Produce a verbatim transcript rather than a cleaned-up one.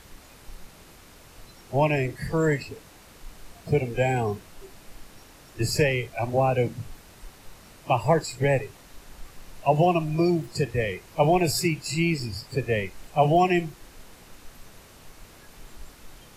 I want to encourage you. Put them down. Just say, I'm wide open. My heart's ready. I want to move today. I want to see Jesus today. I want him